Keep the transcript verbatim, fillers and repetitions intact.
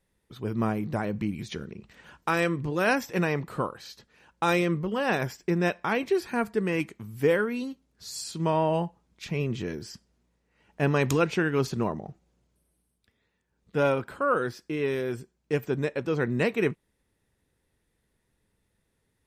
with my diabetes journey. I am blessed and I am cursed. I am blessed in that I just have to make very small changes and my blood sugar goes to normal. The curse is if the ne- if those are negative